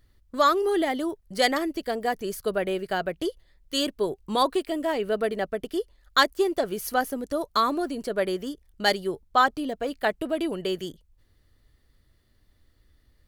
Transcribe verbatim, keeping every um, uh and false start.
వాఞ్మూలాలు జనాంతికంగా తీసుకోబడేవి కాబట్టి, తీర్పు మౌఖికంగా ఇవ్వబడినప్పటికీ అత్యంత విశ్వాసముతో ఆమోదించబడేది మరియు పార్టీలపై కట్టుబడి ఉండేది.